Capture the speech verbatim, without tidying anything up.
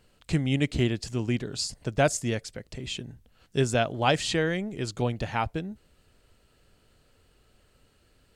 communicated to the leaders that that's the expectation, is that life sharing is going to happen.